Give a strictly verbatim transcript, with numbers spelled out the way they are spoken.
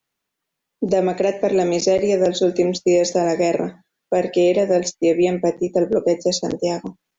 Demacrat per la misèria dels últims dies de la guerra, perquè era dels qui havien patit el bloqueig de Santiago.